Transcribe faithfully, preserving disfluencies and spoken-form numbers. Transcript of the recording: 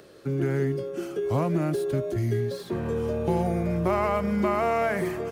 A masterpiece. Oh my, my.